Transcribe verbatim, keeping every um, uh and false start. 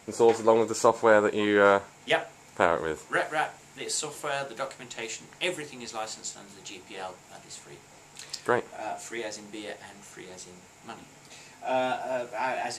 installed along with the software that you uh, yep. pair it with. RepRap, the software, the documentation, everything is licensed under the G P L and is free. Great. Uh, free as in beer and free as in money. Uh, uh, as